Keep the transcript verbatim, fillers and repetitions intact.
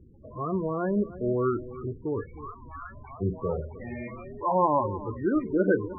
Online or in source? In source. Oh, that's really good.